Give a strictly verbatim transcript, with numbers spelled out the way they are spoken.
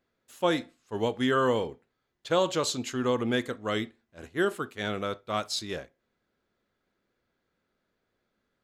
Fight for what we are owed. Tell Justin Trudeau to make it right at here for canada dot c a.